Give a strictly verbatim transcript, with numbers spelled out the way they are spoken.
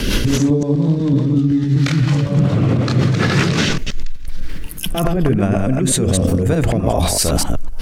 Après le bain, nous serons le vingt-trois mars.